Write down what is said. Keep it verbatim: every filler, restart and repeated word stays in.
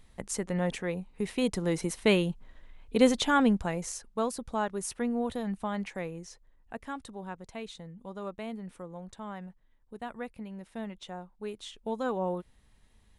said the notary, who feared to lose his fee. "It is a charming place, well supplied with spring water and fine trees, a comfortable habitation, although abandoned for a long time, without reckoning the furniture, which, although old,